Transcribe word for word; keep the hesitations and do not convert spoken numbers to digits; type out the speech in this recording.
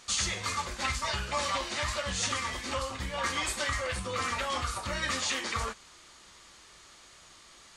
Shit, no, don't get that shit. No, the newspapers going on, spreading the shit.